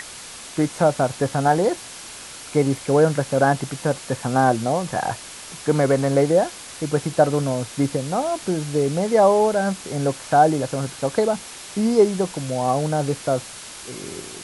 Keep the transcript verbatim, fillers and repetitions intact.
pizzas artesanales, que dices que voy a un restaurante y pizza artesanal, ¿no? O sea, que me venden la idea. Y pues sí tarda unos, dicen, no, pues de media hora en lo que sale y la hacemos. Ok, va. Y he ido como a una de estas... Eh,